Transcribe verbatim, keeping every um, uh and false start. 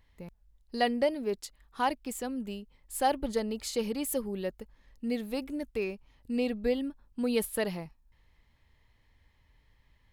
London ਵਿਚ ਹਰ ਕਿਸਮ ਦੀ ਸਰਬ-ਜਨਿਕ ਸ਼ਹਿਰੀ ਸਹੂਲਤ ਨਿਰਵਿਘਨ ਤੇ ਨਿਰਬਿਲਮ ਮੁਯੱਸਰ ਹੈ.